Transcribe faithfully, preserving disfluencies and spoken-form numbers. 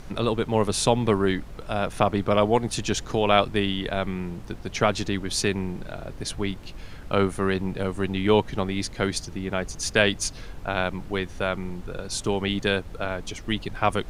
a little bit more of a somber route, uh, Fabi, but I wanted to just call out the um, the, the tragedy we've seen uh, this week over in over in New York and on the east coast of the United States, um, with um, the Storm Ida uh, just wreaking havoc